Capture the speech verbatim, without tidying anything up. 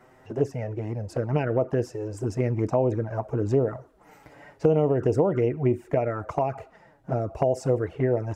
to this AND gate, and so no matter what this is, this AND gate's always going to output a zero. So then over at this OR gate, we've got our clock uh, pulse over here on this